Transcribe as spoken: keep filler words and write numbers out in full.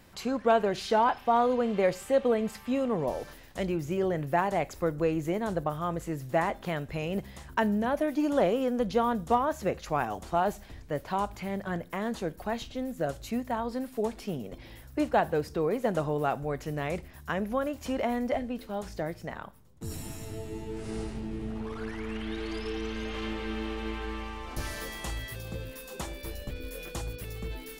Two brothers shot following their siblings' funeral. A New Zealand V A T expert weighs in on the Bahamas' V A T campaign, another delay in the John Boswick trial, plus the top ten unanswered questions of two thousand fourteen. We've got those stories and a whole lot more tonight. I'm Vonique Toot and N B twelve starts now.